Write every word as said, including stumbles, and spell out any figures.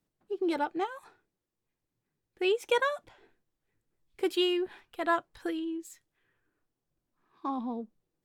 You can get up now. Please get up. Could you get up, please? Oh,